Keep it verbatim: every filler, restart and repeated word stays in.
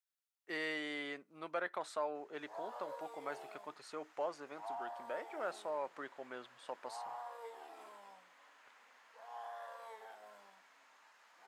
E no Better Call Saul ele conta um pouco mais do que aconteceu pós-eventos do Breaking Bad ou é só prequel mesmo, só passando?